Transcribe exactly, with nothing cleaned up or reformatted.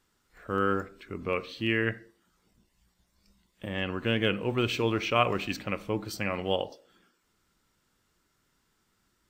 her to about here. And we're going to get an over-the-shoulder shot where she's kind of focusing on Walt.